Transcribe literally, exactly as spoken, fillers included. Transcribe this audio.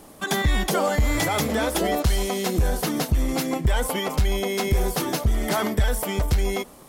Come dance with me, dance with me, dance with me, come dance with me.